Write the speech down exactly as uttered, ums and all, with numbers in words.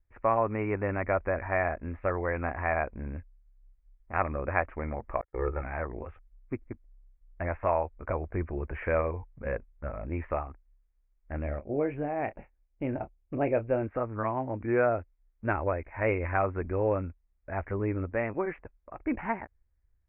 followed me, and then I got that hat and started wearing that hat, and I don't know, the hat's way more popular than I ever was. Like I saw a couple people at the show at uh, Nissan, and they're like, where's that? You know, like I've done something wrong. Yeah. Not like, hey, how's it going after leaving the band? Where's the fucking hat?